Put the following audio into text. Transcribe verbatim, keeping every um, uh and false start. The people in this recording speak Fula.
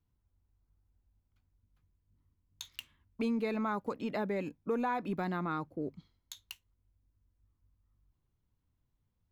Ɓingel maako ɗiɗaɓel ɗo laaɓi bana maako.